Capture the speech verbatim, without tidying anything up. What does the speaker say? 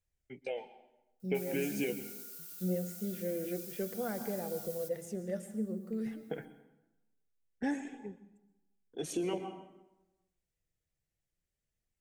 Attends, ça fait plaisir. Merci. Merci, je, je, je prends à cœur la recommandation. Merci beaucoup. Et sinon,